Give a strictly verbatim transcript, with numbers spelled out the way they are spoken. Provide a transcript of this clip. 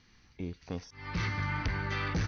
E tem